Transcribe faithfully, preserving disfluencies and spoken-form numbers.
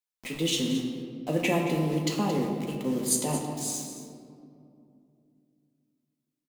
tradition of attracting retired people of status.